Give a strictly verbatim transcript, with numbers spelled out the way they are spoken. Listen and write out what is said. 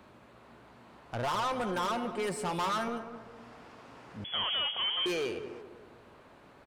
राम नाम के समान ये